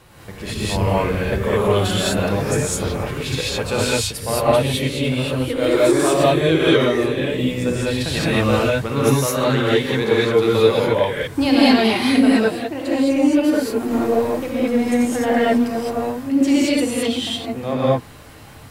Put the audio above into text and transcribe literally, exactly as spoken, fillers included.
Jakieś mory ekologiczne, to jest chociaż spalanie świeci nie byłem i zanieczyszczenia nie ma, ale będąc stanami jajkiem nie powiedział, że to zachował. Nie, no, nie, no, nie. Raczej jest po prostu, no bo jak będziemy instalowali, to będzie wiedzieć, no, no.